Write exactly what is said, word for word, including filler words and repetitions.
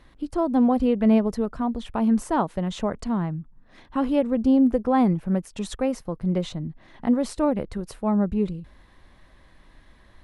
He told them what he had been able to accomplish by himself in a short time, how he had redeemed the glen from its disgraceful condition, and restored it to its former beauty.